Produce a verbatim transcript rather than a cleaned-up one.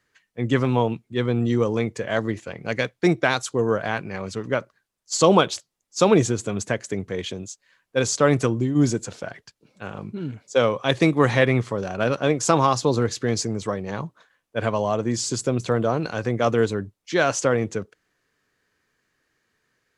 and giving them, giving you a link to everything. Like, I think that's where we're at now, is we've got so much, so many systems texting patients that it's starting to lose its effect. Um, hmm. So I think we're heading for that. I, I think some hospitals are experiencing this right now that have a lot of these systems turned on. I think others are just starting to